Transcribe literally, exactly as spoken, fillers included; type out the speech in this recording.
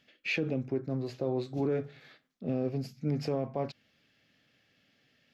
siedem płyt nam zostało z góry, więc niecała paczka.